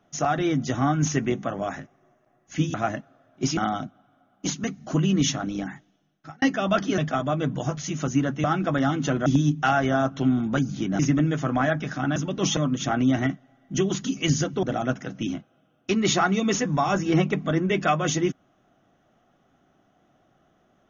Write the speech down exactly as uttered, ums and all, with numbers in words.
सारे जहान से बेपरवाह है, फी रहा है, इसी इसमें खुली निशानियां हैं। खाना काबा की काबा में बहुत सी फजीलतें का बयान चल रही आयातुम बय्यिनात। ज़िमन में फरमाया कि खाना इज़्ज़त और निशानियां हैं जो उसकी इज्जत और दलालत करती हैं। इन निशानियों में से बाज ये हैं कि परिंदे काबा शरीफ